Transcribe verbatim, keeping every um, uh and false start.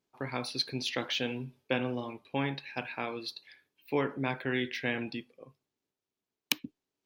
Opera House's construction, Bennelong Point had housed Fort Macquarie Tram Depot.